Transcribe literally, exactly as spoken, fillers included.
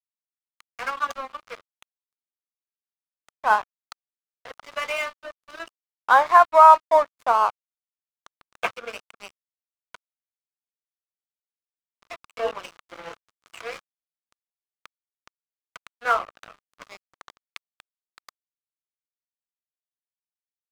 I have raw pork chop. Give me, give me. No.